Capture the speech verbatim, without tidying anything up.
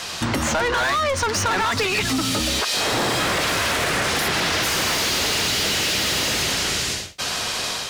So nice, I'm so I'm happy.